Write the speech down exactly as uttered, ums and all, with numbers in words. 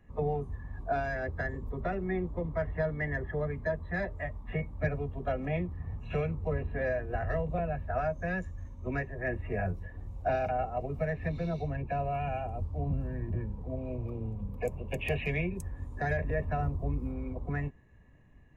Eh, tant totalment com parcialment el seu habitatge, eh, sí, perdut totalment, són pues, eh, la roba, les sabates, el més essencial. Eh, avui, per exemple, me comentava un, un de protecció civil que ara ja estaven com, comentant